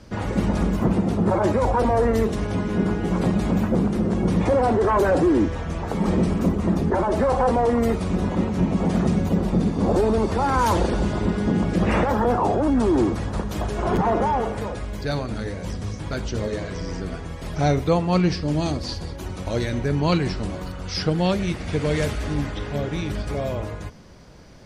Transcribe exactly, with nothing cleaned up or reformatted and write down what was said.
João Moïse, chemin du grand navire. João Moïse, جوان‌های عزیز، بچه‌های عزیز من، فردا مال شماست، آینده مال شماست. شمایید که باید این تاریخ را